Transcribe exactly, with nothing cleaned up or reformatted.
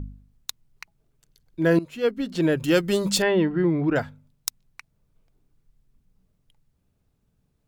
Nantwie bi gyina dua bi nkyɛn renwura.